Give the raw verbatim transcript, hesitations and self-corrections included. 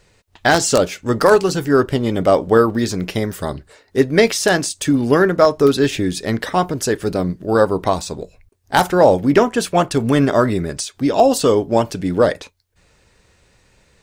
As such, regardless of your opinion about where reason came from, it makes sense to learn about those issues and compensate for them wherever possible. After all, we don't just want to win arguments, we also want to be right.